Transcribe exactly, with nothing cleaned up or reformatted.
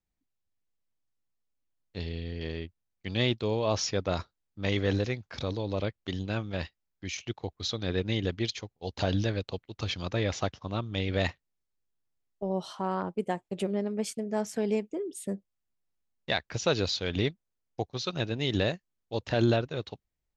Ee, Güneydoğu Asya'da meyvelerin kralı olarak bilinen ve güçlü kokusu nedeniyle birçok otelde ve toplu taşımada yasaklanan meyve. Oha, bir dakika, cümlenin başını bir daha söyleyebilir misin? Ya kısaca söyleyeyim. Kokusu nedeniyle otellerde ve toplu